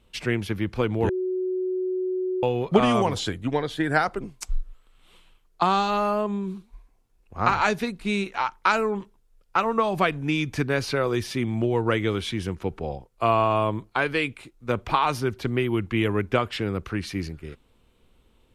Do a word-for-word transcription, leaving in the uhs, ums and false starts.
streams if you play more. Oh, what do you um, want to see? Do you want to see it happen? Um, wow. I, I think he. I, I don't. I don't know if I need to necessarily see more regular season football. Um, I think the positive to me would be a reduction in the preseason game.